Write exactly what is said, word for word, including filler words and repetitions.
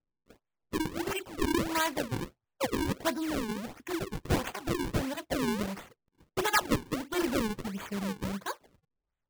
Bunlar da bu. Kadınla ilgili sıkıntı olsa da insanlara koyuyoruz. Buna bak, çocukları görüyor tabii söylediğimden.